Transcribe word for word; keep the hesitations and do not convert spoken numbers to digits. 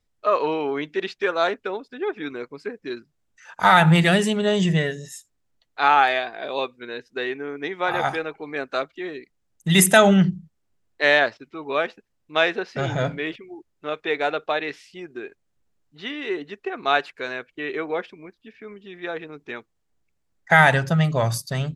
Ah, o Interestelar, então, você já viu, né? Com certeza. Ah, milhões e milhões de vezes. Ah, é, é óbvio, né? Isso daí não, nem vale a Ah, pena comentar, porque lista um. é, se tu gosta. Mas assim, no Aham. mesmo, numa pegada parecida de, de temática, né? Porque eu gosto muito de filme de viagem no tempo. Cara, eu também gosto, hein?